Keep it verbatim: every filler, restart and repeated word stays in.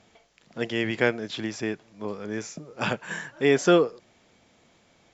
okay we can't actually say it no at least okay so